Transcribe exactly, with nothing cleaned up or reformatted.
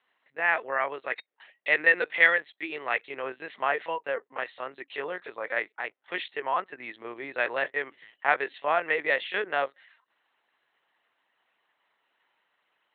that where I was like, and then the parents being like, you know, is this my fault that my son's a killer? Because like I I pushed him onto these movies. I let him have his fun. Maybe I shouldn't have.